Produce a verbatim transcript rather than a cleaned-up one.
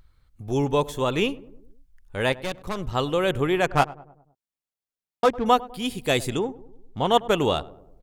বুৰ্বক ছোৱালী। ৰেকেটখন ভালদৰে ধৰি ৰাখা। মই তোমাক কি শিকাইছিলো মনত পেলোৱা।